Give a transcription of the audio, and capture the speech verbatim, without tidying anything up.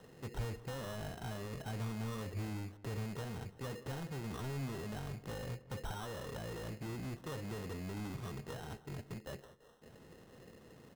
because uh, I I don't know if he didn't dance. Like dancing only like the the power. Like, like you you still have to give it a move on the dance. I think that's